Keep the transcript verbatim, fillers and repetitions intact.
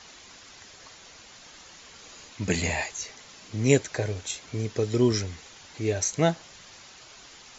Блядь, нет, короче, не подружим, ясно?